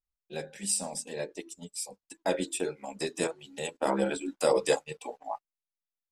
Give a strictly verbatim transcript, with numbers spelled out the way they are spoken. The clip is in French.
La puissance et la technique sont habituellement déterminées par les résultats au dernier tournoi.